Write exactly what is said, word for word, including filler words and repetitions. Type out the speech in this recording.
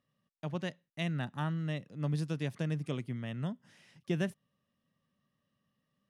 Οπότε, ένα, αν νομίζετε ότι αυτό είναι δικαιολογημένο. Και δεύτερο,